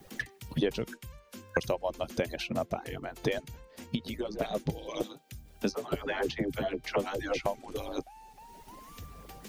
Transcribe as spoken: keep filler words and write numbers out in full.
ugye csak most vannak teljesen a pálya mentén. Így igazából ez a nagyon elcsépelt családias hangulat